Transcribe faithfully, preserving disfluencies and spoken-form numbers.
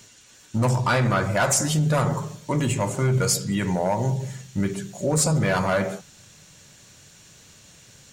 Noch einmal herzlichen Dank, und ich hoffe, dass wir morgen mit großer Mehrheit